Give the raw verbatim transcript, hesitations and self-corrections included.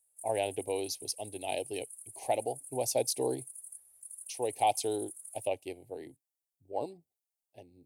Ariana DeBose was undeniably incredible in West Side Story. Troy Kotsur, I thought, gave a very warm and